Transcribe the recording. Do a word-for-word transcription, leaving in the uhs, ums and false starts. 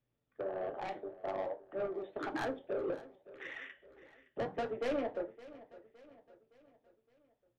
uh, eigenlijk wel heel rustig gaan uitspelen. Dat, dat idee heb ik.